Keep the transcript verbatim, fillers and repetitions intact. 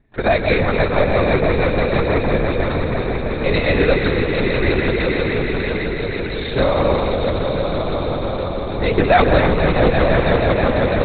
for that game on that console. And it ended up fifty-three. So, make it that way.